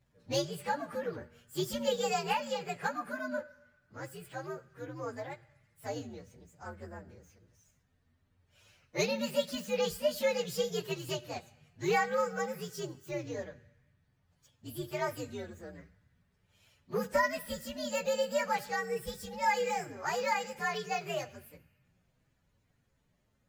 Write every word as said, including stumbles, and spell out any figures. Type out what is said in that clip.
Meclis Kamu Kurumu. Seçimle gelen her yerde kamu kurumu. Ama siz kamu kurumu olarak sayılmıyorsunuz, algılanmıyorsunuz. Önümüzdeki süreçte şöyle bir şey getirecekler. Duyarlı olmanız için söylüyorum. Biz itiraz ediyoruz ona. Muhtarlık seçimiyle belediye başkanlığı seçimini ayrı, ayrı ayrı tarihlerde yapılsın.